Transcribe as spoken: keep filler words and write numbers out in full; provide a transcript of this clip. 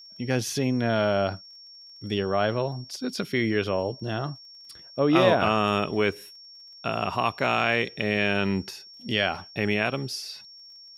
You guys seen uh, The Arrival? It's, it's a few years old now. Oh yeah, oh, uh, with uh, Hawkeye and yeah, Amy Adams.